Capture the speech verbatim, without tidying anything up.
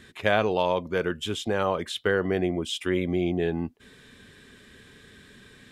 catalog that are just now experimenting with streaming and